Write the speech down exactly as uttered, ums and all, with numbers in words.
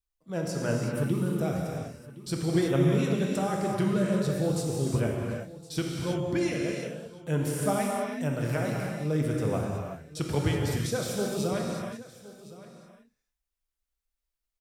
Mensen met voldoende tijd. Ze proberen meerdere taken, doelen enzovoorts te volbrengen. Ze proberen een fijn en rijk leven te leiden. Ze proberen succesvol te zijn.